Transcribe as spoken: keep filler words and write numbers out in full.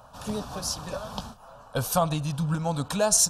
Plus vite possible. Fin des dédoublements de classe,